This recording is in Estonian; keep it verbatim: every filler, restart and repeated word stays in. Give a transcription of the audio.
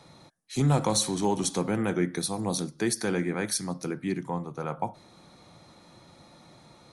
Hinnakasvu soodustab ennekõike sarnaselt teistelegi väiksematele piirkondadele pakkumise kasv.